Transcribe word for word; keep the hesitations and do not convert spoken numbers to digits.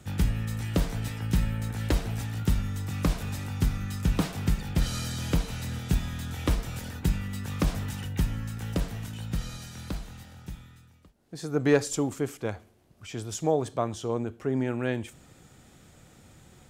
This is the B S two fifty, which is the smallest bandsaw in the premium range.